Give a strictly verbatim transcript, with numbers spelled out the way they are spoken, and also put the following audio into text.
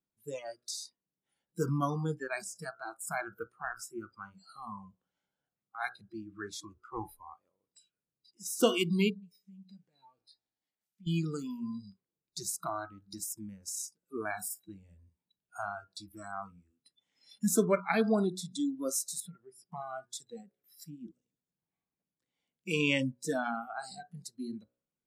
that the moment that I step outside of the privacy of my home, I could be racially profiled. So it made me think about feeling discarded, dismissed, less than, uh, devalued. And so what I wanted to do was to sort of respond to that feeling. And uh, I happened to be in the